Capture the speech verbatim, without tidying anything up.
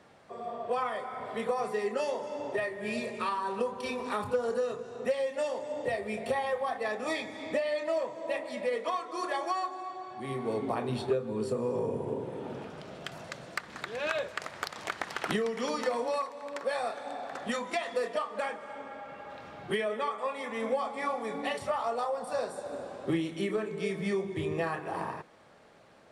Why? Because they know that we are looking after them. They know that we care what they are doing. They know that if they don't do their work, we will punish them also. Yeah. You do your work well, you get the job done. We will not only reward you with extra allowances, we even give you pingat.